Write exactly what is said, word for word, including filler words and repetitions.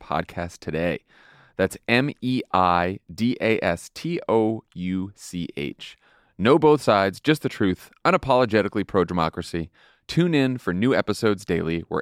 podcast today. That's M E I D A S T O U C H. Know both sides, just the truth, unapologetically pro-democracy. Tune in for new episodes daily